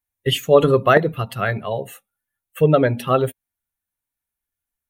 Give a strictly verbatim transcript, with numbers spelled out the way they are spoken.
Ich fordere beide Parteien auf, fundamentale